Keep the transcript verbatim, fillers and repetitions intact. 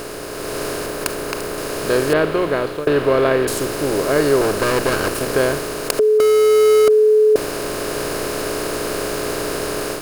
Ɖevia do gasɔ yibɔ la yi suku eye wòda ɖe ati te.